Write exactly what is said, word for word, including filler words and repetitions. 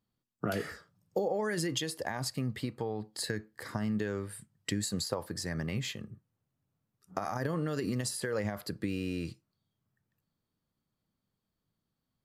right? Or, or is it just asking people to kind of do some self-examination? I don't know that you necessarily have to be